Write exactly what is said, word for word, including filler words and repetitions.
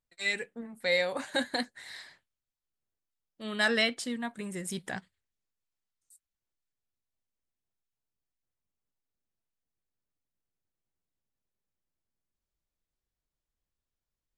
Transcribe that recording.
Ser un feo. Una leche y una princesita.